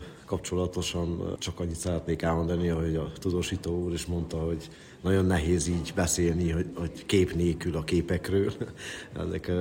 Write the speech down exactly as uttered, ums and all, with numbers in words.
Kapcsolatosan csak annyit szeretnék elmondani, hogy a tudósító úr is mondta, hogy nagyon nehéz így beszélni, hogy, hogy kép nélkül a képekről. Ezek